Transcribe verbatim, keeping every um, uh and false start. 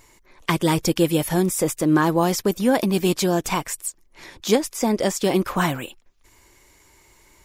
I'd like to give your phone system my voice with your individual texts. Just send us your inquiry.